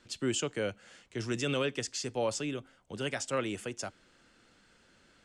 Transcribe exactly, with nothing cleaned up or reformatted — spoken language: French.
Un petit peu ça que, que je voulais dire, Noël, qu'est-ce qui s'est passé, là? On dirait qu'à cette heure, les fêtes, ça...